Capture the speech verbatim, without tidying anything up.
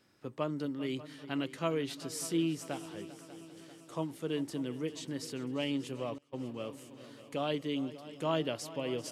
abundantly and the courage to seize that hope, confident in the richness and range of our Commonwealth. Guiding, guide us by your